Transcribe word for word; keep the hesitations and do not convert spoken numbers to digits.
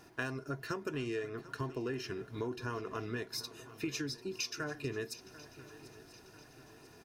An accompanying compilation, Motown Unmixed, features each track in its